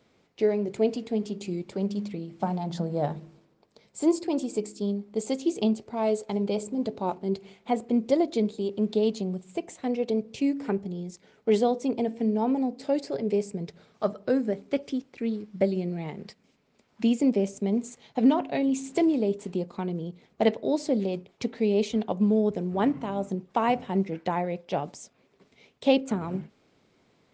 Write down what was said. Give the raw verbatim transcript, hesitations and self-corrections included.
during the twenty twenty-two twenty-three financial year. Since twenty sixteen, the city's Enterprise and Investment Department has been diligently engaging with six hundred two companies, resulting in a phenomenal total investment of over thirty-three billion rand. These investments have not only stimulated the economy, but have also led to creation of more than one thousand five hundred direct jobs. Cape Town,